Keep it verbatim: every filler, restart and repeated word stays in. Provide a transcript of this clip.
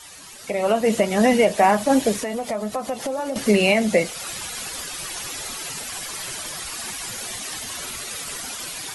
Creo los diseños desde casa, entonces lo que hago es pasar solo a los clientes.